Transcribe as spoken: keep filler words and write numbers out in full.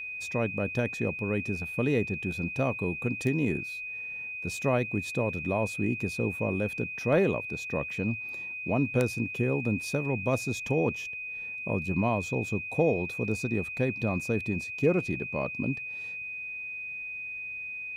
Strike by taxi operators affiliated to Santaco continues. The strike, which started last week, has so far left a trail of destruction. One person killed and several buses torched. Al-Jamas also called for the City of Cape Town Safety and Security Department